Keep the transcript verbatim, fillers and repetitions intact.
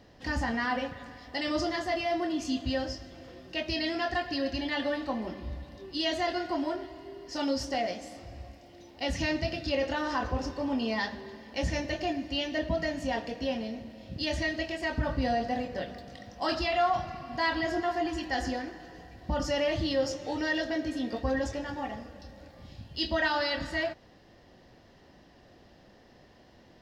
Casanare, tenemos una serie de municipios que tienen un atractivo y tienen algo en común. Y ese algo en común son ustedes. Es gente que quiere trabajar por su comunidad, es gente que entiende el potencial que tienen y es gente que se apropió del territorio. Hoy quiero darles una felicitación por ser elegidos uno de los veinticinco pueblos que enamoran y por haberse